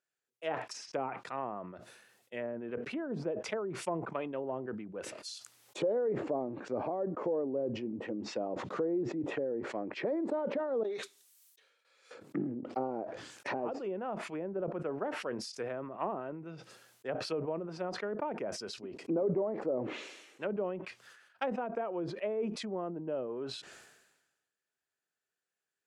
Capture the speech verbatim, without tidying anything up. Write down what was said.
X dot com. And it appears that Terry Funk might no longer be with us. Terry Funk, the hardcore legend himself, crazy Terry Funk, Chainsaw Charlie. uh, has, Oddly enough, we ended up with a reference to him on the, the episode one of the Sound Scary podcast this week. No doink, though. No doink. I thought that was A, too on the nose,